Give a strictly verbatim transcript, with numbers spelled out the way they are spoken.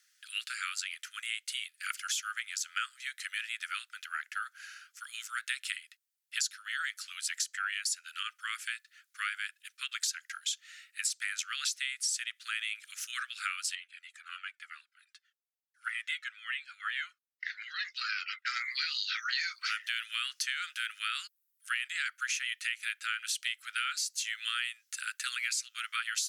to Alta Housing in twenty eighteen after serving as a Mountain View Community Development Director for over a decade. His career includes experience in the nonprofit, private, and public sectors, and spans real estate, city planning, affordable housing, and economic development. Randy, good morning. How are you? Good morning, Vlad. I'm doing well. How are you? I'm doing well, too. I'm doing well. Randy, I appreciate you taking the time to speak with us. Do you mind uh, telling us a little bit about yourself?